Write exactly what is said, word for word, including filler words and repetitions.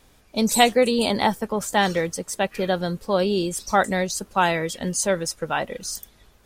Integrity and ethical standards expected of employees, partners, suppliers, and service providers.